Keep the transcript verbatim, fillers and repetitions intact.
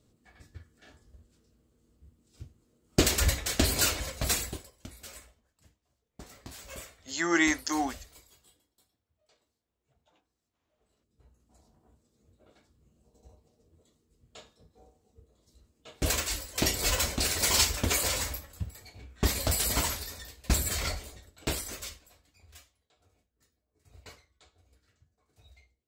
Юрій Дудь.